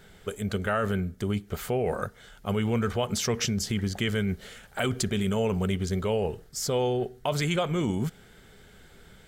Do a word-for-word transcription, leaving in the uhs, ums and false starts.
in Dungarvan the week before, and we wondered what instructions he was given out to Billy Nolan when he was in goal. So obviously he got moved.